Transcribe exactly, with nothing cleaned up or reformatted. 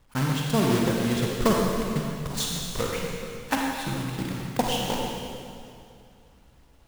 I must tell you that he is a perfectly impossible person. Absolutely impossible.